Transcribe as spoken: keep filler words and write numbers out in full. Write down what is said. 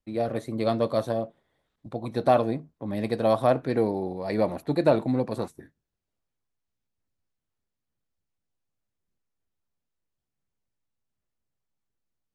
Ya recién llegando a casa un poquito tarde, pues mañana hay que trabajar, pero ahí vamos. ¿Tú qué tal? ¿Cómo lo pasaste?